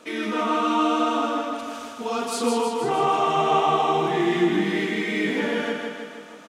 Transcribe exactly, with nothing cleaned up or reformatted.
What so proudly we